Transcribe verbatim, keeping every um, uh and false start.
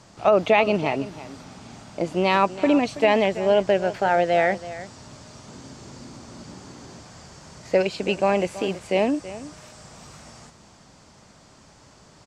oh, Dragon Head is now pretty much done. There's a little bit of a flower there. So we should be going to seed soon.